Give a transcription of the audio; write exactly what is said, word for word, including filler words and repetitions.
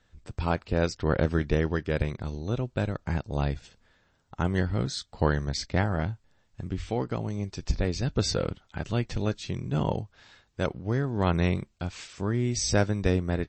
the podcast where every day we're getting a little better at life. I'm your host, Corey Mascara, and before going into today's episode, I'd like to let you know that we're running a free seven-day meditation